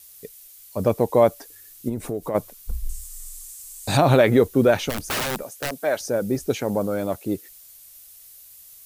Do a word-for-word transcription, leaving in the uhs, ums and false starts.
adatokat, infókat a legjobb tudásom szerint. Aztán persze biztosan van olyan, aki